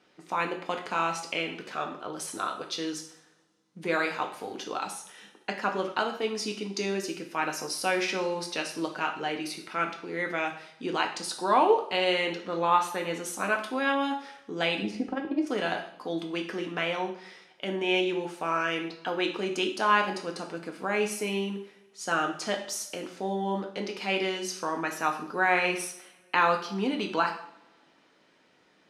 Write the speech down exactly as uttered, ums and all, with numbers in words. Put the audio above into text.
find the podcast and become a listener, which is very helpful to us. A couple of other things you can do is you can find us on socials. Just look up Ladies Who Punt wherever you like to scroll. And the last thing is a sign up to our Ladies Who Punt newsletter called Weekly Mail. In there you will find a weekly deep dive into a topic of racing, some tips and form indicators from myself and Grace, our community black